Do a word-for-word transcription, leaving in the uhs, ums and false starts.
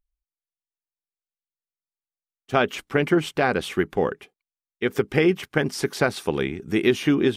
Touch Printer Status Report. If the page prints successfully, the issue is